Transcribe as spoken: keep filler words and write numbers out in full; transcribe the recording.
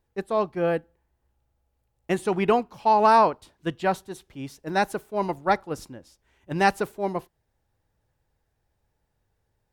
It's all good. And so we don't call out the justice piece, and that's a form of recklessness, and that's a form of